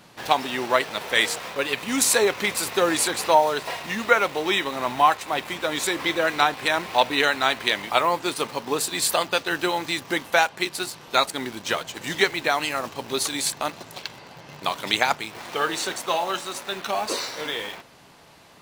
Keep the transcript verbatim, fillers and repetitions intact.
tumble you right in the face. But if you say a pizza's thirty-six dollars, you better believe I'm going to march my feet down. You say be there at nine p m, I'll be here at nine p m I don't know if there's a publicity stunt that they're doing with these big fat pizzas. That's going to be the judge. If you get me down here on a publicity stunt, not going to be happy. thirty-six dollars this thing costs? thirty-eight.